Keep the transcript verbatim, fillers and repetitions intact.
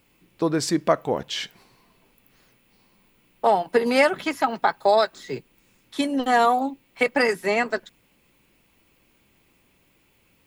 todo esse pacote? Bom, primeiro que isso é um pacote que não representa